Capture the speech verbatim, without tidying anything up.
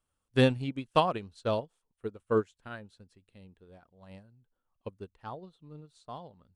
Then he bethought himself, for the first time since he came to that land, of the talisman of Solomon,